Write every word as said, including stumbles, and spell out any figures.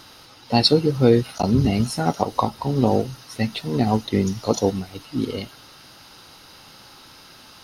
大嫂要去粉嶺沙頭角公路石涌坳段嗰度買啲嘢